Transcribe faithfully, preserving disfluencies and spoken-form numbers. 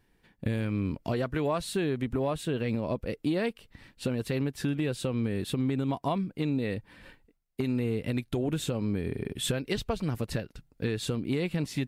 Øhm, og jeg blev også, vi blev også ringet op af Erik, som jeg talte med tidligere, som, øh, som mindede mig om en, øh, en øh, anekdote, som øh, Søren Espersen har fortalt. Øh, som Erik han siger,